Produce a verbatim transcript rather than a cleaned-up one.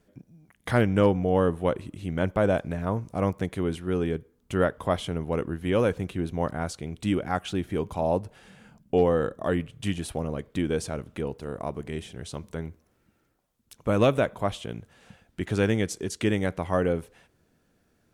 kind of know more of what he meant by that now. I don't think it was really a direct question of what it revealed. I think he was more asking, do you actually feel called, or are you, do you just want to like do this out of guilt or obligation or something? But I love that question because I think it's it's getting at the heart of